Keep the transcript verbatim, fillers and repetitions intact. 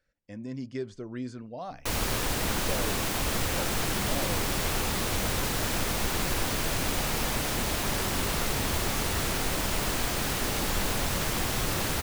and then he gives the reason why. So,